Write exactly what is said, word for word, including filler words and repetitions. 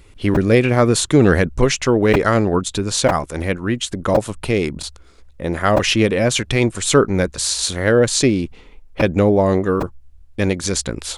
He related how the schooner had pushed her way onwards to the south and had reached the Gulf of Cabes, and how she had ascertained for certain that the Sahara Sea had no longer in existence.